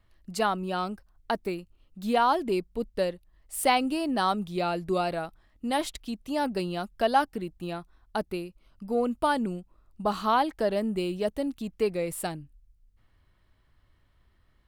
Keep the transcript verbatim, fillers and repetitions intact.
ਜਾਮਯਾਂਗ ਅਤੇ ਗਿਆਲ ਦੇ ਪੁੱਤਰ ਸੰਗੇ ਨਾਮਗਿਆਲ ਦੁਆਰਾ ਨਸ਼ਟ ਕੀਤੀਆਂ ਗਈਆਂ ਕਲਾਕ੍ਰਿਤੀਆਂ ਅਤੇ ਗੋਨਪਾ ਨੂੰ ਬਹਾਲ ਕਰਨ ਦੇ ਯਤਨ ਕੀਤੇ ਗਏ ਸਨ।